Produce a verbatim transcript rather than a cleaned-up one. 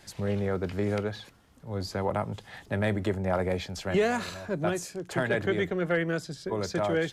It's Mourinho that vetoed it, was uh, what happened. Now, maybe given the allegations surrounding yeah, it, uh, it might it could, it could become a very messy situation.